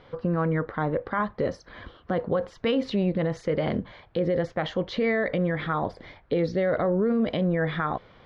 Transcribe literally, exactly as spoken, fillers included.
working on your private practice. Like, what space are you going to sit in? Is it a special chair in your house? Is there a room in your house?